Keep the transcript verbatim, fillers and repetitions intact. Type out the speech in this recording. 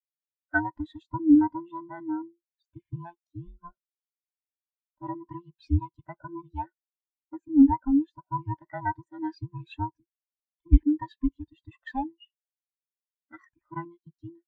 αλλά το σωστό μήμα των ζωντανών στη φυλακή εδώ. Τώρα με τρώγει ψήρα και κακομεριά, θα θυμούνται ακόμη στο χωριό τα καλά του Θανάση Βαϊσώτη και δείχνουν τα σπίτια τους στους ξένους. Αχ, τι χρόνια κι εκείνα.